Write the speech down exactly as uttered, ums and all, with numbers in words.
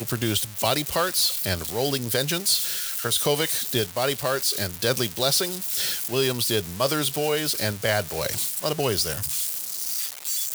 produced Body Parts and Rolling Vengeance. Herskovich did Body Parts and Deadly Blessing. Williams did Mother's Boys and Bad Boy. A lot of boys there.